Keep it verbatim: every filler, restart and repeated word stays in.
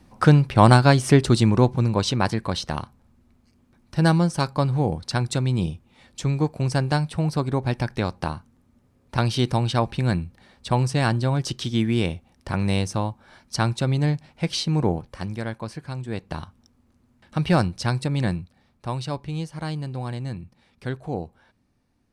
큰 변화가 있을 조짐으로 보는 것이 맞을 것이다. 테난먼 사건 후 장 쩌민이 중국 공산당 총서기로 발탁되었다. 당시 덩샤오핑은 정세 안정을 지키기 위해 당내에서 장 쩌민을 핵심으로 단결할 것을 강조했다. 한편 장 쩌민은 덩샤오핑이 살아있는 동안에는 결코